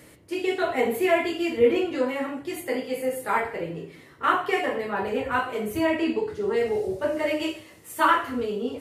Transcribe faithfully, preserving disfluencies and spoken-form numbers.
ठीक है, तो एनसीईआरटी की रीडिंग जो है हम किस तरीके से स्टार्ट करेंगे, आप क्या करने वाले हैं, आप एनसीईआरटी बुक जो है वो ओपन करेंगे, साथ में ही